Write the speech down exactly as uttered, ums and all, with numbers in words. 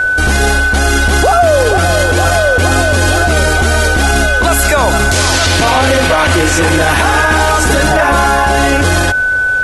Let's go. Party Rock is in the house tonight.